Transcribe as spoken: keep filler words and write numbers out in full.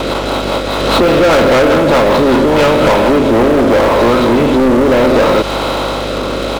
现在白工厂是中央纺织学务奖和民族舞蹈奖